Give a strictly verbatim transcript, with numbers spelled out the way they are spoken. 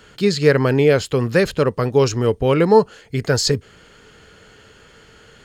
της Γερμανίας στον Δεύτερο Παγκόσμιο Πόλεμο ήταν σε